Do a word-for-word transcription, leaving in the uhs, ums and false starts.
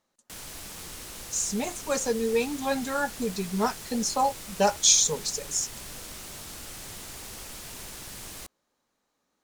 Smith was a New Englander who did not consult Dutch sources.